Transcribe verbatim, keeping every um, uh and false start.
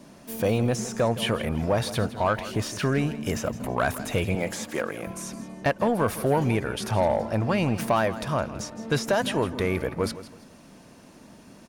Famous sculpture in Western art history is a breathtaking experience. At over four meters tall and weighing five tons, the statue of David was